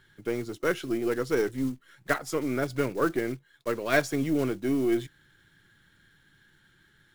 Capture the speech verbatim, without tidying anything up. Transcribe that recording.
and things, especially, like I said, if you got something that's been working, like the last thing you want to do is